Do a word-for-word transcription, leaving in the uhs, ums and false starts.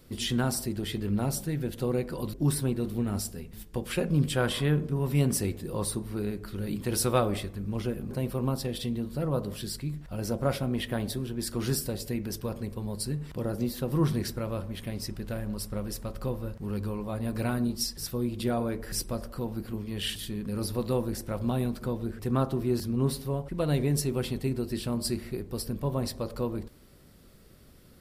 trzynastej do siedemnastej, we wtorek od ósmej do dwunastej. W poprzednim czasie było więcej osób, które interesowały się tym. Może ta informacja jeszcze nie dotarła do wszystkich, ale zapraszam mieszkańców, żeby skorzystać z tej bezpłatnej pomocy. Poradnictwa w różnych sprawach mieszkańcy pytają o sprawy spadkowe, uregulowania granic swoich działek spadkowych, również czy rozwodowych, spraw majątkowych. Tematów jest mnóstwo, chyba najwięcej właśnie tych dotyczących postępowań spadkowych.